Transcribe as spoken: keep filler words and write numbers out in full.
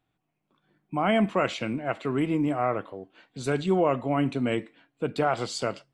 My impression after reading the article is that you are going to make the dataset